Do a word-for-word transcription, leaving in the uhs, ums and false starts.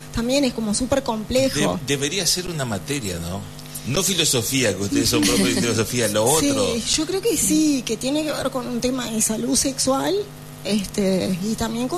También es como súper complejo. De, debería ser una materia, ¿no? No filosofía, que ustedes son propios de filosofía, lo otro. Sí, yo creo que sí, que tiene que ver con un tema de salud sexual, este, y también con